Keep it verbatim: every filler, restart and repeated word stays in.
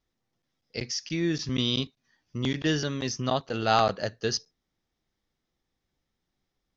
Excuse me, nudism is not allowed at this